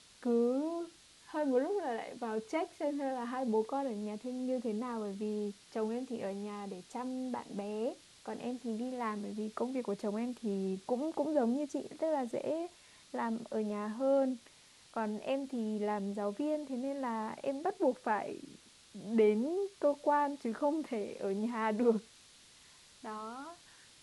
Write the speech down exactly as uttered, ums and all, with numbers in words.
cứ hơi một lúc là lại vào check xem xem là hai bố con ở nhà thế như thế nào, bởi vì chồng em thì ở nhà để chăm bạn bé, còn em thì đi làm, bởi vì công việc của chồng em thì cũng cũng giống như chị, tức là dễ làm ở nhà hơn. Còn em thì làm giáo viên, thế nên là em bắt buộc phải đến cơ quan chứ không thể ở nhà được. Đó.